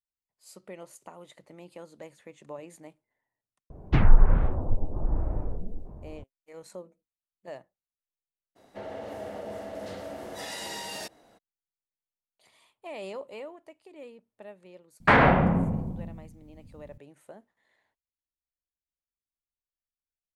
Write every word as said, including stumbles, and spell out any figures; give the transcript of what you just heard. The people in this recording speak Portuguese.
super nostálgica também, que é os Backstreet Boys, né? É, eu sou. Ah, É, eu, eu até queria ir pra vê-los, que eu nunca fui quando eu era mais menina, que eu era bem fã.